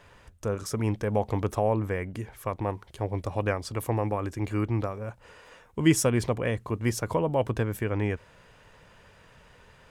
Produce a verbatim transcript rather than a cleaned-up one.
som inte är bakom betalvägg för att man kanske inte har den, så då får man bara en liten grundare. Och vissa lyssnar på Ekot, vissa kollar bara på T V fyra Nyheter.